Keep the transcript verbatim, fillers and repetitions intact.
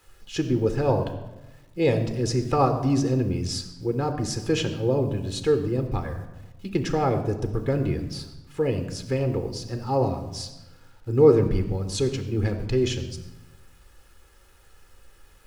should be withheld, and, as he thought these enemies would not be sufficient alone to disturb the empire, he contrived that the Burgundians, Franks, Vandals, and Alans, a northern people in search of new habitations,